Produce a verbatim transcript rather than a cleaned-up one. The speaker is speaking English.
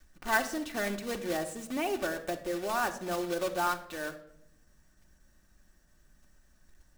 Parson turned to address his neighbor, but there was no little doctor.